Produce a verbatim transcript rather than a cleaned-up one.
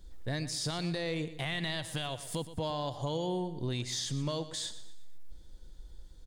Then Sunday, N F L football. Holy smokes.